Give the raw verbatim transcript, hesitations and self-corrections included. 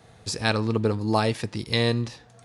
Just add a little bit of life at the end.